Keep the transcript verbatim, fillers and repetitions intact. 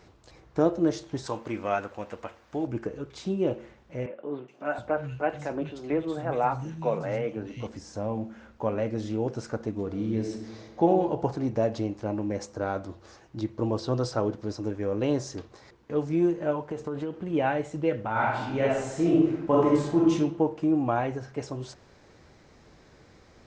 Tanto na instituição privada quanto a parte pública, eu tinha é, os- pra- pra- praticamente os mesmos relatos de colegas de profissão, colegas de outras categorias, com a oportunidade de entrar no mestrado de promoção da saúde e prevenção da violência. Eu vi é, a questão de ampliar esse debate e assim poder discutir um pouquinho mais essa questão do